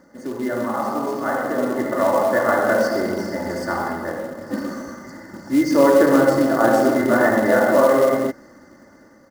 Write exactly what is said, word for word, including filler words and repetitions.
So wir maßlosreiche und gebrauchte Alltagsgegenstände sammeln. Wie sollte man sich also über ein Werk orientieren?